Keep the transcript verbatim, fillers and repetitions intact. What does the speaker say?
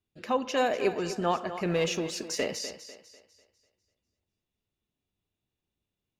culture, it was not a commercial success.